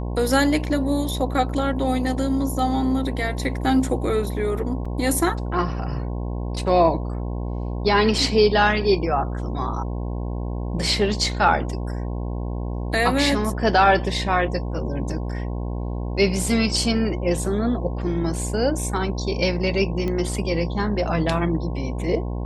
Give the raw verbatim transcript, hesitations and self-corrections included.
Özellikle bu sokaklarda oynadığımız zamanları gerçekten çok özlüyorum. Ya sen? Ah, çok. Yani şeyler geliyor aklıma. Dışarı çıkardık. Evet, Akşama kadar dışarıda kalırdık. Ve bizim için ezanın okunması sanki evlere gidilmesi gereken bir alarm gibiydi.